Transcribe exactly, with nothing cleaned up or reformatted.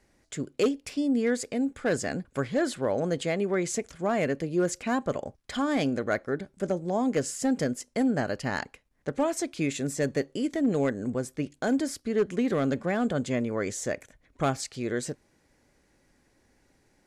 to eighteen years in prison for his role in the January sixth riot at the U S Capitol, tying the record for the longest sentence in that attack. The prosecution said that Ethan Norton was the undisputed leader on the ground on January sixth. Prosecutors had